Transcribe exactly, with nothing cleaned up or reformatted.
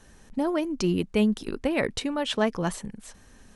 No, indeed, thank you. They are too much like lessons.